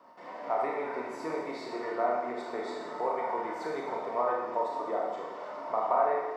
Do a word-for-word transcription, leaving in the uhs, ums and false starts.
Avevo intenzione, dissi, di rivelarvi io stesso, di pormi in condizione di continuare il vostro viaggio, ma pare